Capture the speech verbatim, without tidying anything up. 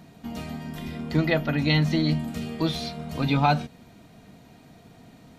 क्योंकि प्रेगनेंसी उस वजूहात